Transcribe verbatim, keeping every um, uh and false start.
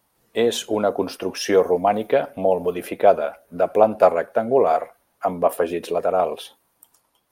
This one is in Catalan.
És una construcció romànica molt modificada, de planta rectangular amb afegits laterals.